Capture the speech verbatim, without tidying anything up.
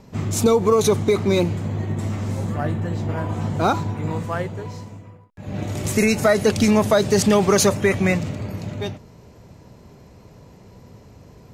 Snow Bros of Pikmin. King of Fighters, bro. Ha? King of Fighters. Street Fighter, King of Fighters, Snow Bros of Pikmin.